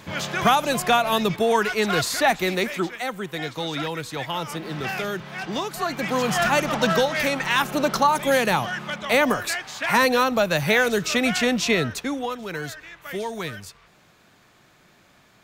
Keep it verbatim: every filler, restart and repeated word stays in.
Providence got on the board in the second. They threw everything at goalie Jonas Johansson in the third. Looks like the Bruins tied it, but the goal came after the clock ran out. Amerks hang on by the hair on their chinny chin chin. two one winners, four wins.